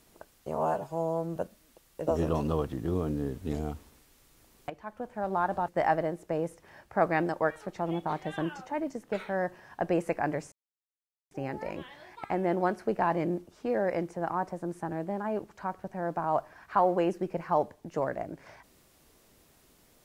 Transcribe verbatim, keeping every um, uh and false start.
know, at home, but it doesn't. You don't know what you're doing, yeah. I talked with her a lot about the evidence-based program that works for children with autism to try to just give her a basic understanding. And then once we got in here into the Autism Center, then I talked with her about how ways we could help Jordan.